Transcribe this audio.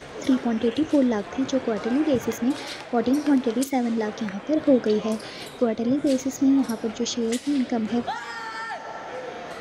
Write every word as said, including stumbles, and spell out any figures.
Three point eighty four lakh थी, जो quarterly basis में fourteen point eighty seven lakh यहाँ पर हो गई है। क्वार्टरली बेसिस में यहाँ पर जो शेयर की इनकम है